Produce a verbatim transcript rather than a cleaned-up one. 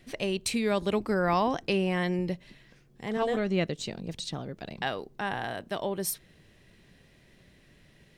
a two-year-old little girl, and and how old are the other two? You have to tell everybody. Oh, uh, the oldest